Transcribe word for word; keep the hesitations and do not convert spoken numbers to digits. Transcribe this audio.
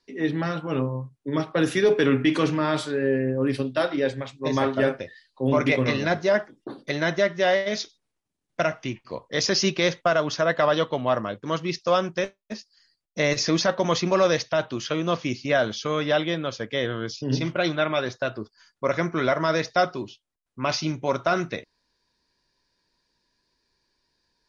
es más, bueno, más parecido, pero el pico es más eh, horizontal y ya es más normal. Ya, como porque un pico el Nadjak, el Nadjak ya es práctico. Ese sí que es para usar a caballo como arma. El que hemos visto antes eh, se usa como símbolo de estatus. Soy un oficial, soy alguien no sé qué. Mm. Siempre hay un arma de estatus. Por ejemplo, el arma de estatus más importante